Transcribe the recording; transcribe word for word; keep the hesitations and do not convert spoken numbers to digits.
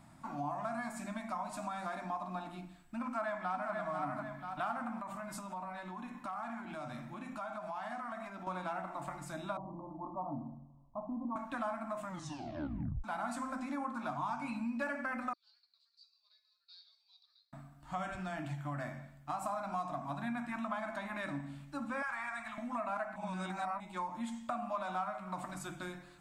വളരെ സിനിമയ്ക്ക് ആവശ്യമായ കാര്യം മാത്രം നൽകി. നിങ്ങൾക്കറിയാം ലാലേട്ടന്റെ മകനാണ്. ലാലേട്ടൻ റെഫറൻസ് എന്ന് പറഞ്ഞാൽ ഒരു കാര്യമില്ലാതെ ഒരു കാര്യം വയറിളകിയതുപോലെ ലാലേട്ടൻ റെഫറൻസ് എല്ലാ സിനിമയിലും കൊടുക്കാറുണ്ട്. അപ്പൊ ഇതിന് ഒറ്റ ലാലേട്ടൻ റെഫറൻസ് അനാവശ്യമുള്ള തീരെ കൊടുത്തില്ല. ആകെ ഇൻഡയറക്റ്റ് ആയിട്ടുള്ള എന്റെ കൂടെ ആ സാധനം മാത്രം. അതിന് തന്നെ തിയേറ്ററിൽ ഭയങ്കര കൈയടിയായിരുന്നു. ഇത് വേറെ ഏതെങ്കിലും ഊള ഡയറക്ടർ തെലുങ്കാനോ ഇഷ്ടം പോലെ ലാലേട്ടൻ റെഫറൻസ് ഇട്ട്